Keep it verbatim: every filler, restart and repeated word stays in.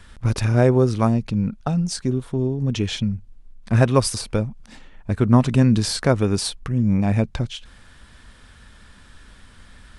But I was like an unskilful magician. I had lost the spell. I could not again discover the spring I had touched.